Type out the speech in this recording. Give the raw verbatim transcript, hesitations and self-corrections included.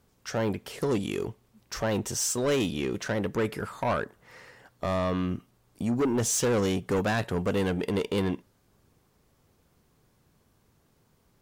trying to kill you, trying to slay you, trying to break your heart, um, you wouldn't necessarily go back to him. But in a in a, in,